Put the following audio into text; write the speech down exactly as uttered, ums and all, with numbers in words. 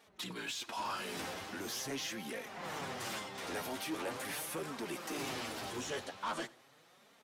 Optimus Prime. Le seize juillet. L'aventure la plus fun de l'été. Vous êtes avec